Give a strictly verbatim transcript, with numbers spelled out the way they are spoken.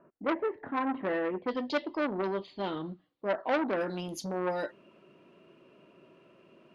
This is contrary to the typical rule of thumb where older means more